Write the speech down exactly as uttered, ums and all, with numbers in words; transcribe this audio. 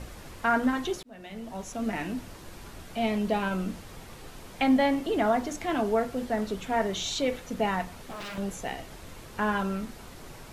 Um, not just women, also men. And um, and then, you know, I just kind of work with them to try to shift that mindset. Um,